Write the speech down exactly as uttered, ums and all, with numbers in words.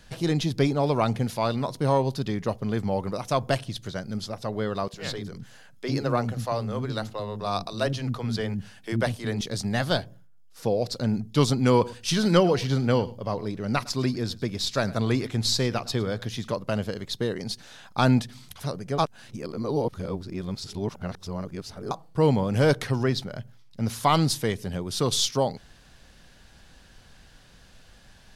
Becky Lynch is beating all the rank and file, not to be horrible to do, drop and Liv Morgan, but that's how Becky's presenting them, so that's how we're allowed to receive yeah. them. Beating the rank and file, nobody left, blah, blah, blah. A legend comes in who Becky Lynch has never fought and doesn't know, she doesn't know what she doesn't know about Lita, and that's Lita's biggest strength, and Lita can say that to her because she's got the benefit of experience. And I felt like that promo and her charisma and the fans' faith in her was so strong.